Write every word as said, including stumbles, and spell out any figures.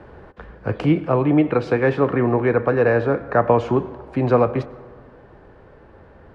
Aquí el límit ressegueix el riu Noguera Pallaresa cap al sud fins a la pista